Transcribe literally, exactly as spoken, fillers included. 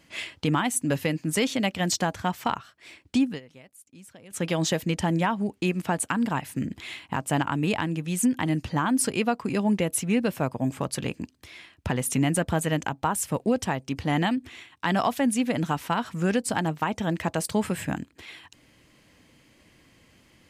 Die meisten befinden sich in der Grenzstadt Rafah. Die will jetzt Israels Regierungschef Netanyahu ebenfalls angreifen. Er hat seine Armee angewiesen, einen Plan zur Evakuierung der Zivilbevölkerung vorzulegen. Palästinenserpräsident Abbas verurteilt die Pläne. Eine Offensive in Rafah würde zu einer weiteren Katastrophe führen.